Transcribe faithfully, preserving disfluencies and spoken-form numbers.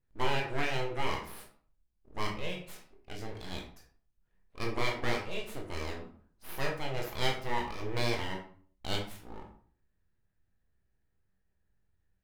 That we're deaf. That it isn't it. And that by each of them, something is after a matter and for.